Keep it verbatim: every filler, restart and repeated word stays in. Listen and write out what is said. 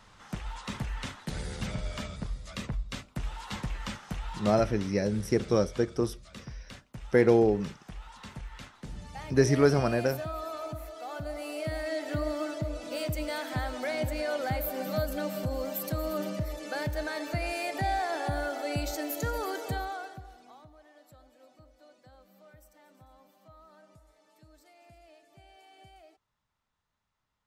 no a la felicidad en ciertos aspectos, pero decirlo de esa manera